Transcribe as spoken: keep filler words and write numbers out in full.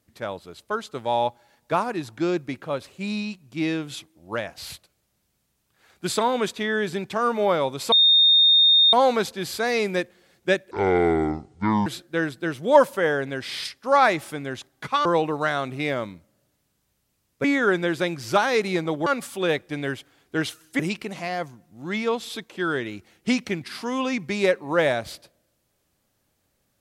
tells us. First of all, God is good because He gives rest. The psalmist here is in turmoil. The psalmist is saying that, that uh, there's, there's, there's warfare and there's strife and there's world around him. Fear and there's anxiety and the conflict and there's, there's fear. He can have real security. He can truly be at rest